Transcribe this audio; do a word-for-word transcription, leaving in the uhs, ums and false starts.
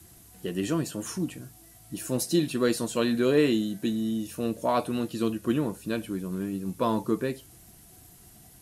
Il y a des gens, ils sont fous, tu vois. Ils font style, tu vois, ils sont sur l'île de Ré, ils, ils font croire à tout le monde qu'ils ont du pognon, au final, tu vois, ils ont, ils ont pas un copec.